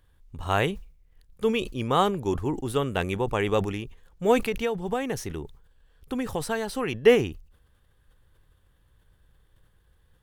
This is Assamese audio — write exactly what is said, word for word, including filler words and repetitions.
ভাই, তুমি ইমান গধুৰ ওজন দাঙিব পাৰিবা বুলি মই কেতিয়াও ভবাই নাছিলো! তুমি সঁচাই আচৰিত দেই!